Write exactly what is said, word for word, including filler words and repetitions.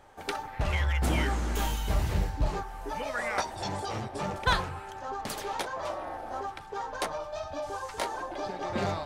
Check it out.